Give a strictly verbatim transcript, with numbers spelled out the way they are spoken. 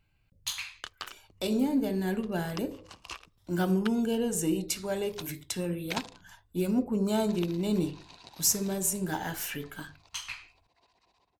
Ennyanja Nalubaale nga mu Lungereza eyitibwa Lake Victoria y'emu ku nnyanja ennene ku Ssemazinga Africa.